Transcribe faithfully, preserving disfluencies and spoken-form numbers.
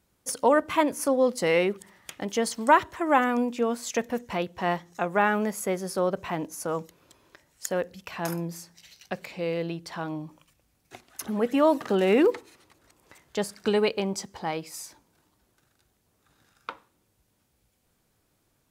or a pencil will do, and just wrap around your strip of paper around the scissors or the pencil so it becomes a curly tongue. And with your glue, just glue it into place.